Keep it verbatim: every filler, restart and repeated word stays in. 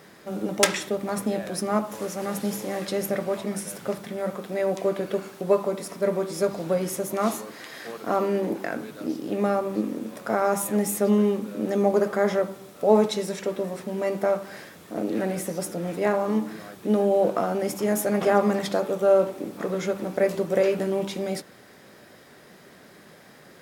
На повечето от нас не е познат. За нас наистина е чест да работим с такъв треньор като него, който е тук в клуба, който иска да работи за клуба и с нас. Ам, има, така, аз не съм, не мога да кажа повече, защото в момента нали, се възстановявам, но а, наистина се надяваме нещата да продължат напред добре и да научим